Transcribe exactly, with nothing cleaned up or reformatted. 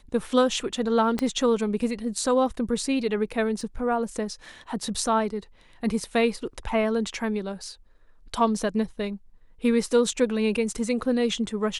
The flush, which had alarmed his children because it had so often preceded a recurrence of paralysis, had subsided, and his face looked pale and tremulous. Tom said nothing. He was still struggling against his inclination to rush